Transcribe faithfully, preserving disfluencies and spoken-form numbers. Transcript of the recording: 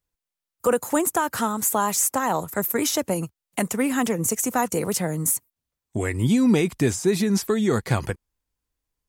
Go to quince.com slash style for free shipping and three sixty-five day returns. When you make decisions for your company,